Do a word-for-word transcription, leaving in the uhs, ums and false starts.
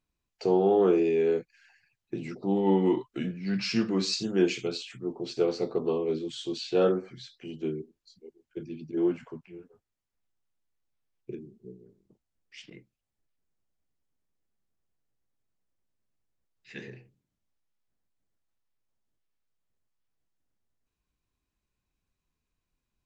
temps et, euh, et du coup, YouTube aussi, mais je sais pas si tu peux considérer ça comme un réseau social, vu que c'est plus de, c'est des vidéos, du contenu. Et, euh, je sais.